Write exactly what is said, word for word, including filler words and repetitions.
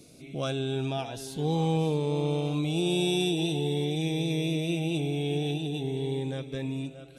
والمعصومين بنيك